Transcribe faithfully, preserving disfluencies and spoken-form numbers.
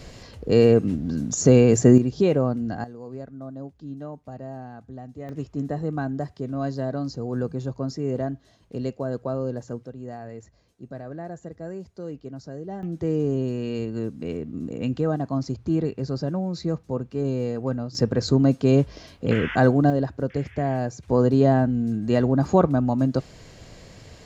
eh, se, se dirigieron al gobierno neuquino para plantear distintas demandas que no hallaron, según lo que ellos consideran, el eco adecuado de las autoridades. Y para hablar acerca de esto y que nos adelante eh, eh, en qué van a consistir esos anuncios, porque bueno, se presume que eh, algunas de las protestas podrían de alguna forma en momentos